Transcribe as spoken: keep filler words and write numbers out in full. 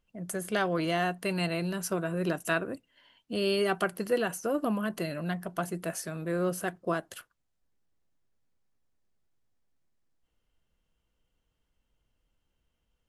Entonces la voy a tener en las horas de la tarde. Eh, a partir de las dos vamos a tener una capacitación de dos a cuatro.